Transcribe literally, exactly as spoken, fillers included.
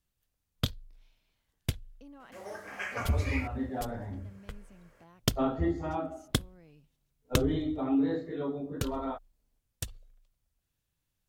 You know, I think it's an amazing background story. अभी कांग्रेस के लोगों के द्वारा